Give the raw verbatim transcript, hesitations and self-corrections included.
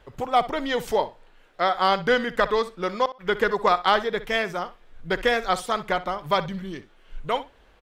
pour la première fois, euh, en deux mille quatorze, le nombre de Québécois âgés de quinze ans, de quinze à soixante-quatre ans, va diminuer. Donc,